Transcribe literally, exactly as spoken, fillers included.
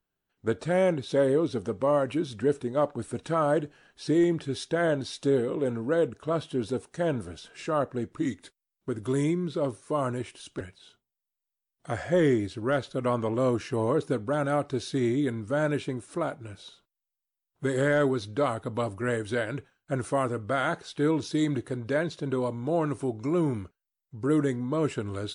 The tanned sails of the barges drifting up with the tide seemed to stand still in red clusters of canvas sharply peaked, with gleams of varnished spirits. A haze rested on the low shores that ran out to sea in vanishing flatness. The air was dark above Gravesend, and farther back still seemed condensed into a mournful gloom, brooding motionless